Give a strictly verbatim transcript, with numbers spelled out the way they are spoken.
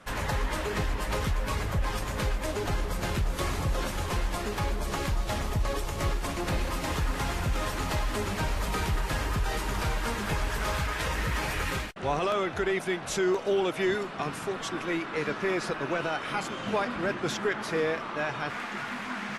Well, hello and good evening to all of you. Unfortunately, it appears that the weather hasn't quite read the script here. There has